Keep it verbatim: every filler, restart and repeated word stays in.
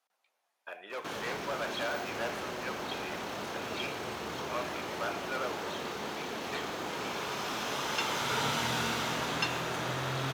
En lloc seu va deixar diversos llocs civils, així com els infants d'Aragó.